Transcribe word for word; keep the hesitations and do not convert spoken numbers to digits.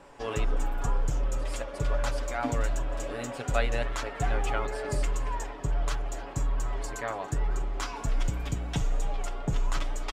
Ball even intercepted by Hasegawa, and with interplay there, taking no chances. Hasegawa.